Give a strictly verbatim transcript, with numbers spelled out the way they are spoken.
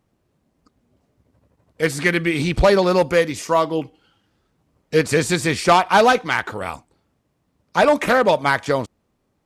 It's going to be, he played a little bit. He struggled. It's, this is his shot. I like Matt Corral. I don't care about Mac Jones.